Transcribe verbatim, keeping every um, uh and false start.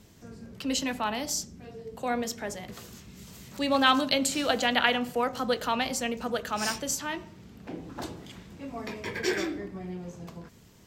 Commissioner Fanes? Present. Quorum is present. We will now move into agenda item four, public comment. Is there any public comment at this time? Good morning. For the record, my name is Nicole.